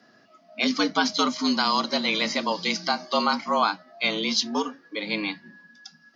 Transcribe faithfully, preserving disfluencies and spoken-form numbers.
Él fue el pastor fundador de la Iglesia Bautista Thomas Road en Lynchburg, Virginia.